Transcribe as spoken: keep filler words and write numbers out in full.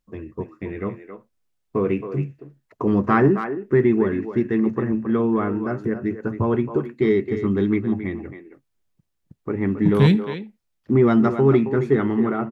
tengo género favorito como tal, pero igual sí tengo, por ejemplo, bandas y artistas favoritos que, que son del mismo género. Por Ok. ejemplo, mi banda favorita se llama Morat